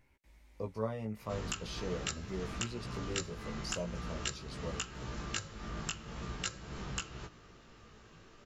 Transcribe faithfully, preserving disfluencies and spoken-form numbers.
O'Brien finds Bashir and he refuses to leave with him, sabotaging his work.